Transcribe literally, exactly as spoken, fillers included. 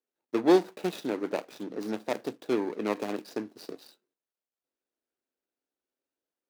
The Wolff-Kishner reduction is an effective tool in organic synthesis.